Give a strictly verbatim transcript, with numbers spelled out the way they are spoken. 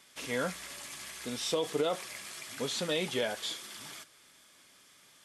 here. Gonna soap it up with some Ajax.